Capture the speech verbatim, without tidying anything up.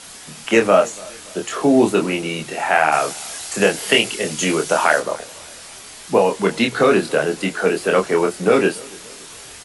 give us the tools that we need to have to then think and do at the higher level. Well, what Deep Code has done is Deep Code has said, okay, let's notice